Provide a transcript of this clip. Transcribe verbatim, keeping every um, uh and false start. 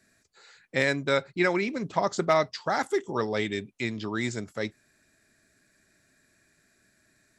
And, uh, you know, it even talks about traffic-related injuries and fatalities.